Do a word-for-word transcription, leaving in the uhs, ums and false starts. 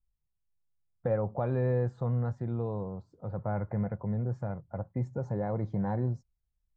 Pero ¿cuáles son así los, o sea, para que me recomiendes ar- artistas allá originarios?